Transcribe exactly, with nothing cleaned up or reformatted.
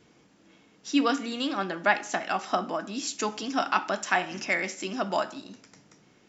He was leaning on the right side of her body, stroking her upper thigh and caressing her body.